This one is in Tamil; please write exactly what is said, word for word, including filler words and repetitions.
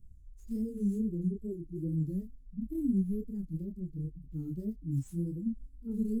கேள்வியை ரெண்டு பேருக்கு விட்டு மல்ஹோத்ரா கதாபாத்திரத்திற்காக நசியாவும் அவரை